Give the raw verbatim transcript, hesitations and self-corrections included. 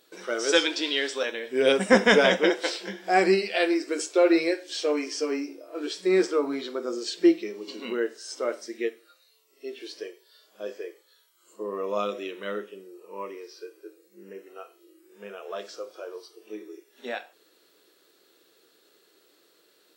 premise. Seventeen years later. Yes, exactly. and he and he's been studying it, so he so he understands Norwegian but doesn't speak it, which is mm-hmm. where it starts to get interesting, I think, for a lot of the American audience that, that maybe not may not like subtitles completely. Yeah.